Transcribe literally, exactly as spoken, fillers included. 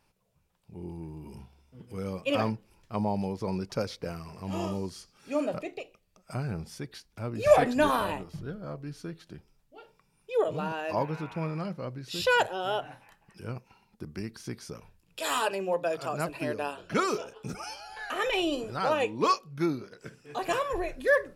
Ooh. Well, anyway. I'm I'm almost on the touchdown. I'm almost. You on the fifty? I, I am six. I'll be. You sixty are not. August. Yeah, I'll be sixty. What? You are lying. August the twenty-ninth, I'll be sixty. Shut up. Yeah, the big six zero. God, I need more Botox and, and hair dye. Good. I mean, and like I look good. Like I'm, re- you're